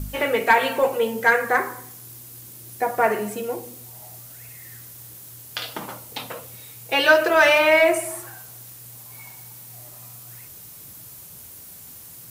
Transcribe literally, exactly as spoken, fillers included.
Este metálico me encanta, está padrísimo. El otro es